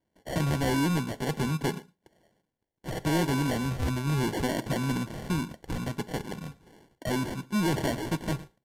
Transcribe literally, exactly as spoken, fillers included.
at man er ude med det svært henne på. De store rige lande har mulighed for at handle med helt under betaling, og i sin yderste at sikre